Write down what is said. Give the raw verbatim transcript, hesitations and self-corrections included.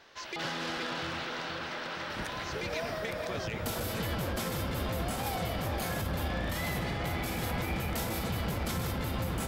Speaking of Big Pussy.